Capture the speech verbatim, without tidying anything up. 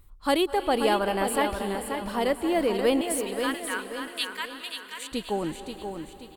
हरित पर्यावरणासाठी भारतीय रेल्वेने स्वीकारला एकात्मिक दृष्टीकोन